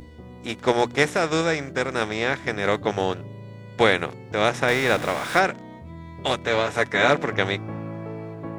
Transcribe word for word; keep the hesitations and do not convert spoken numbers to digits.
Y como que esa duda interna mía generó como un, bueno, ¿te vas a ir a trabajar o te vas a quedar? Porque a mí